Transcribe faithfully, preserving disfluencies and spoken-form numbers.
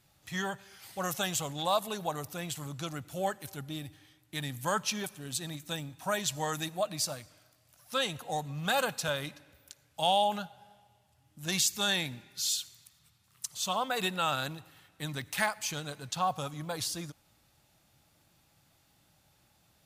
pure, whatever things are lovely, whatever things are of a good report, if there be any, any virtue, if there is anything praiseworthy, what did he say? Think or meditate on these things. Psalm eighty-nine, in the caption at the top of it, you may see the